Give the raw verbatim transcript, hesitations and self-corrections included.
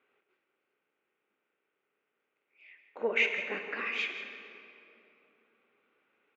Кошка какашек.